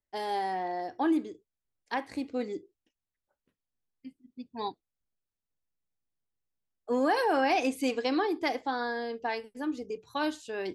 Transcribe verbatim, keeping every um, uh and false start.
Euh, en Libye, à Tripoli, spécifiquement. Ouais, ouais, ouais, et c'est vraiment, ita- enfin, par exemple, j'ai des proches euh,